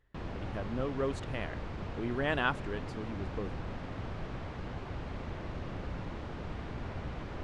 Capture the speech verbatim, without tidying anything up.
He had no roast hare. We ran after it until he was both